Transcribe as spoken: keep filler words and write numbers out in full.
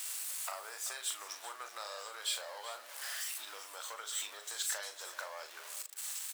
A veces los buenos nadadores se ahogan y los mejores jinetes caen del caballo.